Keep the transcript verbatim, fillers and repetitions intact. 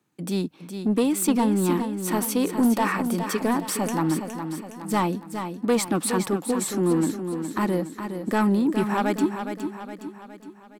दि बे सिगांनिया सासे उनदाहा दिन्थिग्रा फिसाज्लामोन, जाय बैष्णव सान्थौखौ सुङोमोन आरो गावनि बिफा बायदि